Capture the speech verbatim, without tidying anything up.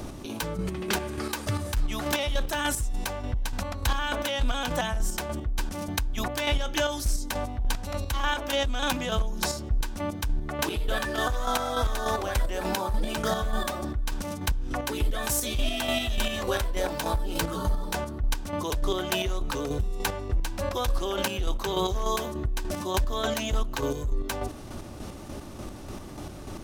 You pay your tax, I pay my tax. You pay your bills, I pay my bills. We don't know where the money go. We don't see where the money go. Coco Lioko, Coco Lioko, Coco Lioko.